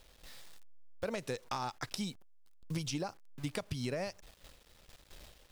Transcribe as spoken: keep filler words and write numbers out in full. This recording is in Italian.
permette a, a chi vigila di capire